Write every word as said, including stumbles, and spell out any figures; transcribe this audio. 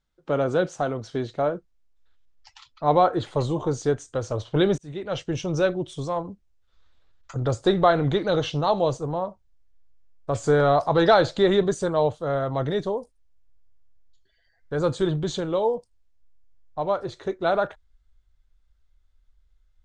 bei der Selbstheilungsfähigkeit. Aber ich versuche es jetzt besser. Das Problem ist, die Gegner spielen schon sehr gut zusammen. Und das Ding bei einem gegnerischen Namor ist immer, dass er. Aber egal, ich gehe hier ein bisschen auf äh, Magneto. Der ist natürlich ein bisschen low, aber ich krieg leider